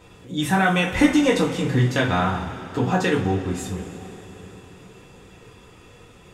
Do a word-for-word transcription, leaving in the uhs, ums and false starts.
이 사람의 패딩에 적힌 글자가 또 화제를 모으고 있습니다.